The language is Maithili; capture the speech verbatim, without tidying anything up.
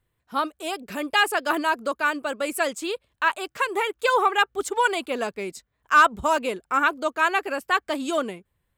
हम एक घण्टासँ गहनाक दोकान पर बैसल छी आ एखन धरि क्यौ हमरा पुछबो नहि कयलक अछि। आब भऽ गेल, अहाँक दोकानक रस्ता कहियो नहि।